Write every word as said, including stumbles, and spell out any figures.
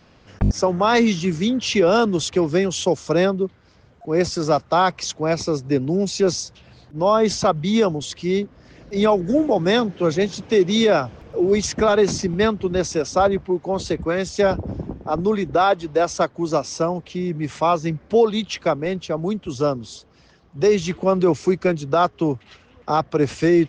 São mais de vinte anos que eu venho sofrendo com esses ataques, com essas denúncias. Nós sabíamos que em algum momento a gente teria o esclarecimento necessário e, por consequência, a nulidade dessa acusação que me fazem politicamente há muitos anos. Desde quando eu fui candidato a prefeito